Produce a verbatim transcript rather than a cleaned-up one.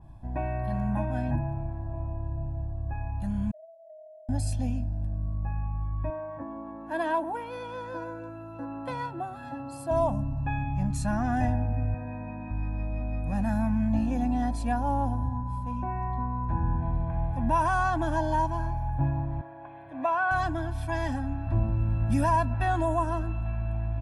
and mine, and asleep, and I will bear my soul in time when I'm kneeling at your feet. Goodbye, my lover, goodbye, my friend. You have been the one